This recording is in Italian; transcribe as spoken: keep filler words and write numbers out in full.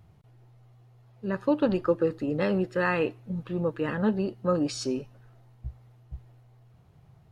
La foto di copertina ritrae un primo piano di Morrissey.